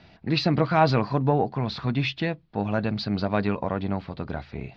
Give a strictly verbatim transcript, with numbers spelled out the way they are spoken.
Když jsem procházel chodbou okolo schodiště, pohledem jsem zavadil o rodinnou fotografii.